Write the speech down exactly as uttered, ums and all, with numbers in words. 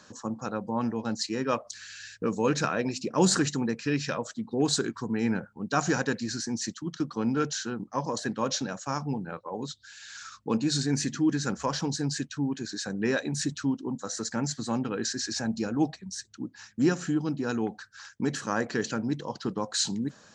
von Paderborn, Lorenz Jäger, wollte eigentlich die Ausrichtung der Kirche auf die große Ökumene. Und dafür hat er dieses Institut gegründet, auch aus den deutschen Erfahrungen heraus. Und dieses Institut ist ein Forschungsinstitut, es ist ein Lehrinstitut und was das ganz Besondere ist, es ist ein Dialoginstitut. Wir führen Dialog mit Freikirchlern, mit Orthodoxen, mit